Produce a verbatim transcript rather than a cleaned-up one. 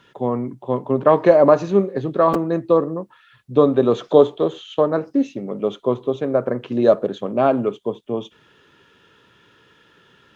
con, con, con un trabajo que además es un, es un trabajo en un entorno donde los costos son altísimos, los costos en la tranquilidad personal, los costos